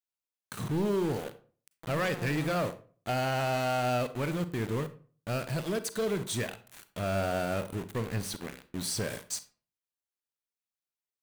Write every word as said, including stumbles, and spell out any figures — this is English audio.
Cool. All right, there you go. Uh, way to go, Theodore. Uh, let's go to Jeff uh, from Instagram, who says,